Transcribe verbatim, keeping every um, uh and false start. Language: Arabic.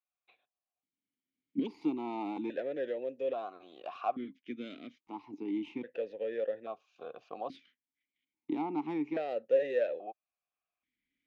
بص انا للامانه اليومين دول يعني حابب كده افتح زي شركه صغيره هنا في في مصر. يعني حاجه كده على الضيق